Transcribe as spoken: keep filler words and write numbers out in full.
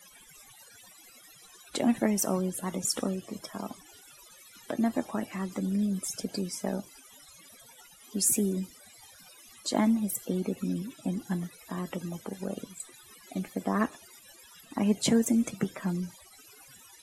Jennifer has always had a story to tell, but never quite had the means to do so. You see, Jen has aided me in unfathomable ways, and for that, I had chosen to become